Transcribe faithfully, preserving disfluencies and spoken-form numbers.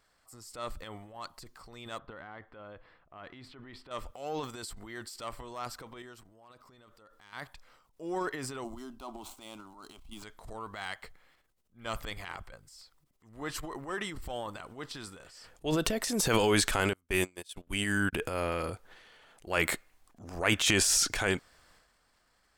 and stuff and want to clean up their act, uh, uh, Easterby stuff, all of this weird stuff over the last couple of years, want to clean up their act? Or is it a weird double standard where if he's a quarterback, nothing happens? Which where do you fall on that? Which is this? Well, the Texans have always kind of been this weird, uh, like righteous kind